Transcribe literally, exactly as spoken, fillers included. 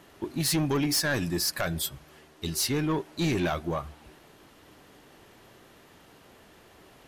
y simboliza el descanso, el cielo y el agua.